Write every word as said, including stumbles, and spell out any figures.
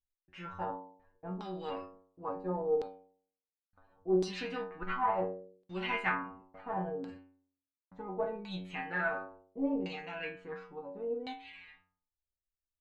之后，然后我我就我其实就不太不太想看，就是关于以前的那个年代的一些书了，就因为